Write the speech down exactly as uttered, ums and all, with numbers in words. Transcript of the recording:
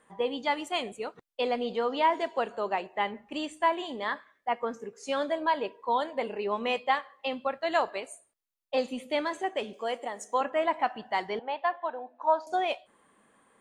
de Villavicencio, el anillo vial de Puerto Gaitán Cristalina, la construcción del malecón del río Meta en Puerto López, el sistema estratégico de transporte de la capital del Meta por un costo de